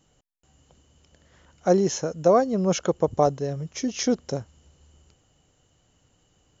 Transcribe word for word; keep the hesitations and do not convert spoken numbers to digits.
алиса давай немножко попадаем чуть чуть то